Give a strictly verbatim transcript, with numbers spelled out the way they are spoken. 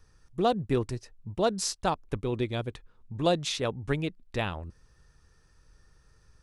Blood built it, blood stopped the building of it, blood shall bring it down.